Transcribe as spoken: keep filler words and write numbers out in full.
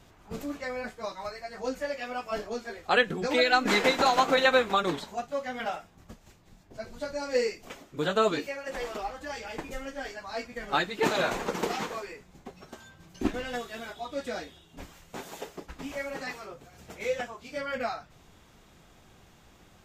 প্রচুর camera stock আমাদের কাছে, হোলসেলে ক্যামেরা পাওয়া যায়, হোলসেলে। আরে ঢুকে এরকম দেখেই তো অবাক হয়ে যাবে মানুষ, কত ক্যামেরা। তা গোছাতে হবে, গোছাতে হবে। ক্যামেরা চাই বলো, আরো চাই? আইপি ক্যামেরা চাই না? আইপি ক্যামেরা, আইপি ক্যামেরা হবে। ক্যামেরা নাও, ক্যামেরা কত চাই? কি ক্যামেরা চাই বলো? এই দেখো কি ক্যামেরাটা,